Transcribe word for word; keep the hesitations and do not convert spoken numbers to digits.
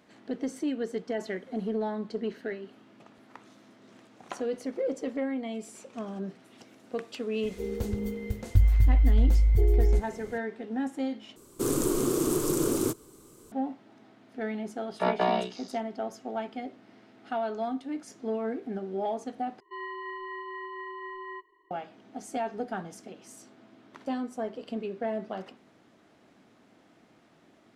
But the sea was a desert, and he longed to be free. So it's a, it's a very nice um, book to read at night because it has a very good message. Very nice illustrations. Kids and adults will like it. How I long to explore in the walls of that boy. A sad look on his face. Sounds like it can be read like